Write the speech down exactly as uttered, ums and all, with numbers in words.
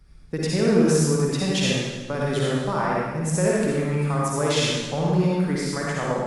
The tailor listened with attention, but his reply, instead of giving me consolation, only increased my trouble.